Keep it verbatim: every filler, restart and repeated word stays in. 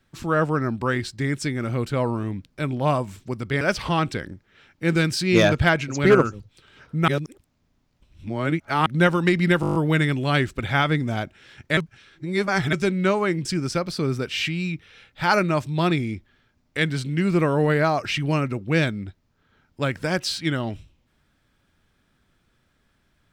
Forever and Embrace dancing in a hotel room and Love with the band. That's haunting. And then seeing yeah, the pageant winner, not, one, uh, never, maybe never winning in life, but having that. And, and then knowing too, this episode is that she had enough money and just knew that on her way out, she wanted to win. Like that's, you know,